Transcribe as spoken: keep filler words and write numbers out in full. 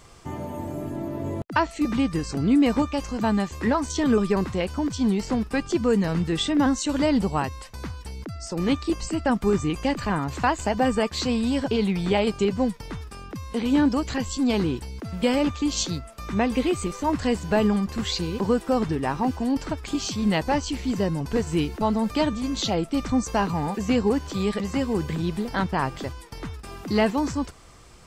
Affublé de son numéro quatre-vingt-neuf, l'ancien Lorientais continue son petit bonhomme de chemin sur l'aile droite. Son équipe s'est imposée quatre à un face à Başakşehir, et lui a été bon. Rien d'autre à signaler. Gaël Clichy. Malgré ses cent treize ballons touchés, record de la rencontre, Clichy n'a pas suffisamment pesé, pendant qu'Erdinç a été transparent, zéro tir, zéro dribble, un tacle. L'avant-centre